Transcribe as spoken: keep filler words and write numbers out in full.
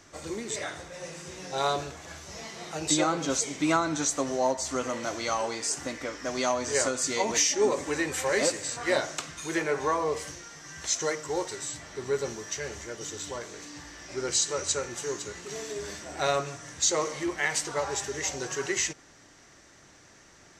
the music. Um, and beyond so, just beyond just the waltz rhythm that we always think of, that we always yeah. associate oh, with. Oh, sure, within phrases, it? yeah. Within a row of straight quarters, the rhythm would change ever so slightly, with a certain feel to it. Um, so you asked about this tradition. The tradition